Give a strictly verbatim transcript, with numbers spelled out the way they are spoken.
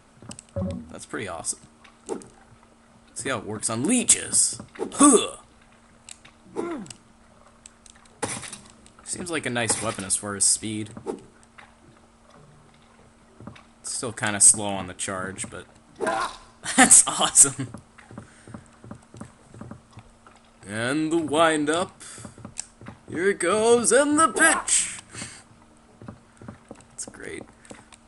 That's pretty awesome. Let's see how it works on leeches. Huh. Seems like a nice weapon as far as speed. It's still kind of slow on the charge, but that's awesome. And the wind-up. Here it goes, and the pitch! That's great.